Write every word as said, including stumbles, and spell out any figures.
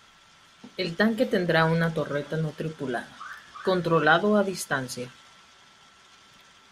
El tanque tendrá una torreta no tripulada, controlado a distancia.